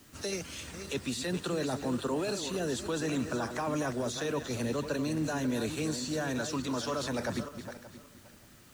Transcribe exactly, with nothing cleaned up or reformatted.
epicentro de la controversia después del implacable aguacero que generó tremenda emergencia en las últimas horas en la capital.